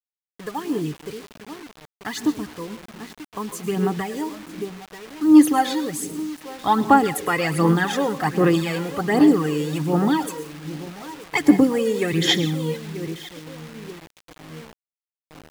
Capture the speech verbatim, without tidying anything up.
Два или три. А что потом? Он тебе надоел? Не сложилось. Он палец порезал ножом, который я ему подарила, и его мать... Это было ее решение.